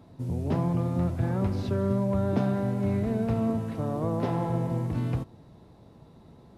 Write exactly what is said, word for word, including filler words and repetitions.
Wanna answer when